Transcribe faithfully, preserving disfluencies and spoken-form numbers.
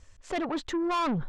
said it was too long.